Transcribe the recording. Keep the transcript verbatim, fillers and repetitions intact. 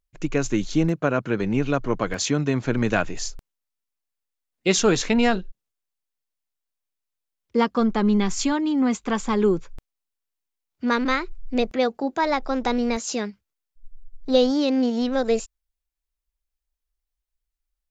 prácticas de higiene para prevenir la propagación de enfermedades. ¡Eso es genial! La contaminación y nuestra salud. Mamá, me preocupa la contaminación. Leí en mi libro de